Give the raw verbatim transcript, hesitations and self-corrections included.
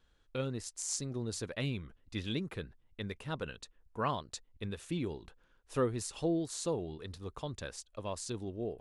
Earnest singleness of aim did Lincoln, in the cabinet, Grant, in the field, throw his whole soul into the contest of our Civil War.